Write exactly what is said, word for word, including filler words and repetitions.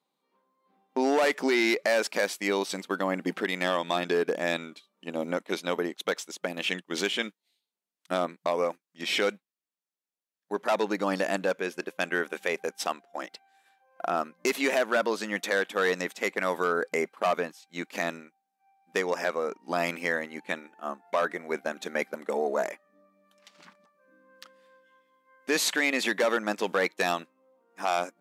likely as Castile, since we're going to be pretty narrow-minded and, you know, because no, nobody expects the Spanish Inquisition, um, although you should, we're probably going to end up as the defender of the faith at some point. Um, if you have rebels in your territory and they've taken over a province, you can, they will have a line here and you can um, bargain with them to make them go away. This screen is your governmental breakdown. Uh,